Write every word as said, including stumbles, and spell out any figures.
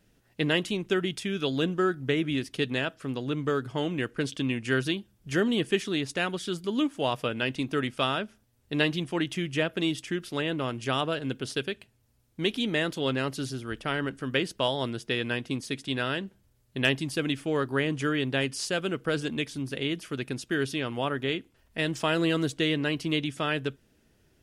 In nineteen thirty-two, the Lindbergh baby is kidnapped from the Lindbergh home near Princeton, New Jersey. Germany officially establishes the Luftwaffe in nineteen thirty-five. In nineteen forty-two, Japanese troops land on Java in the Pacific. Mickey Mantle announces his retirement from baseball on this day in nineteen sixty-nine. In nineteen seventy-four, a grand jury indicts seven of President Nixon's aides for the conspiracy on Watergate. And finally, on this day in nineteen eighty-five, the